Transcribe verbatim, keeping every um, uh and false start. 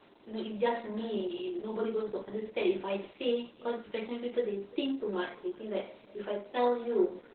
you know, it's just me. Nobody going to understand if I say, because Christian people, they think too much. They think that if I tell you